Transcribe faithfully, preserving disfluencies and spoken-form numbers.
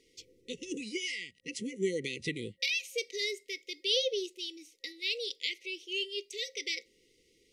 Oh, yeah, that's what we're about to do. I suppose that the baby's name is Eleni after hearing you talk about